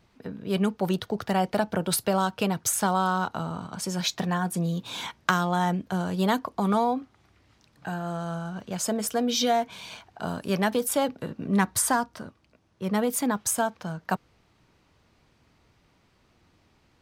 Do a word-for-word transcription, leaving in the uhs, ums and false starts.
jednu povídku, která je teda pro dospěláky, napsala uh, asi za čtrnáct dní, ale uh, jinak ono, uh, já si myslím, že uh, jedna věc je napsat, jedna věc je napsat kap-